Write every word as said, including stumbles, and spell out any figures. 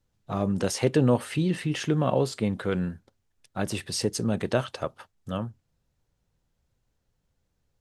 Ähm, das hätte noch viel, viel schlimmer ausgehen können, als ich bis jetzt immer gedacht habe. Ne?